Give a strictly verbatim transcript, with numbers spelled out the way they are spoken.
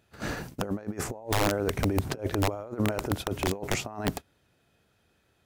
There may be flaws in there that can be detected by other methods such as ultrasonic